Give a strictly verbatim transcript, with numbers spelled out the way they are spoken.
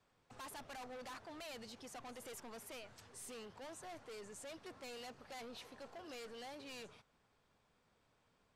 Passa por algum lugar com medo de que isso acontecesse com você? Sim, com certeza. Sempre tem, né? Porque a gente fica com medo, né? De